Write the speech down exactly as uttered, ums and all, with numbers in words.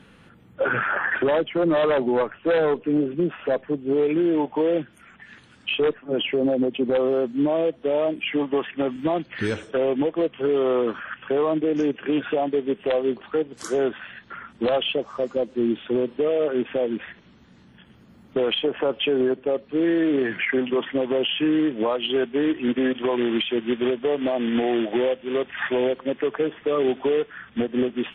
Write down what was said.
რა ჩვენ არა გვაქვს და ოპტიმიზმის საფუძველი უკვე შექმნეს ჩვენმა მოჭიდავეებმა და შვილდოსნებმა. მოკლედ დღევანდელი დღის ამბებით დავიწყებ. დღეს ლაშა ხაკაძე ისროდა, ეს არის შესარჩევი ეტაპი შვილდოსნებაში, ვაჟები, ინდივიდუალური შეჯიბრება, მან მოუღო ადგილად სლოვაკ მეტოქეს და უკვე მედლების